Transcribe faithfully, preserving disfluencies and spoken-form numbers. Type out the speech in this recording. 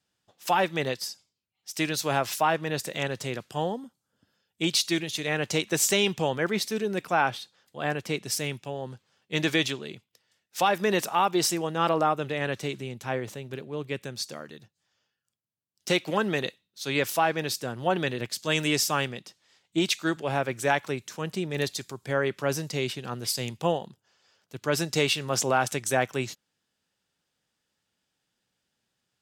five minutes. Students will have five minutes to annotate a poem. Each student should annotate the same poem. Every student in the class will annotate the same poem individually. Five minutes obviously will not allow them to annotate the entire thing, but it will get them started. Take one minute. So you have five minutes done. One minute, explain the assignment. Each group will have exactly twenty minutes to prepare a presentation on the same poem. The presentation must last exactly